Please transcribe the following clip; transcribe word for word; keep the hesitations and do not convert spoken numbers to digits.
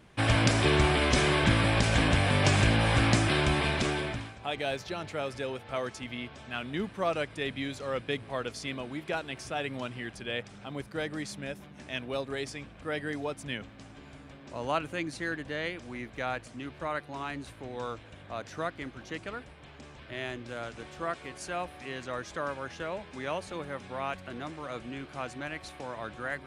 Hi guys, John Trousdale with Power T V. Now, new product debuts are a big part of SEMA. We've got an exciting one here today. I'm with Gregory Smith and Weld Racing. Gregory, what's new? Well, a lot of things here today. We've got new product lines for uh, truck in particular. And uh, the truck itself is our star of our show. We also have brought a number of new cosmetics for our drag